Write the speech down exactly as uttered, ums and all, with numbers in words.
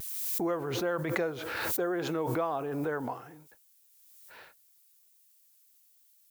whoever's there, because there is no God in their mind.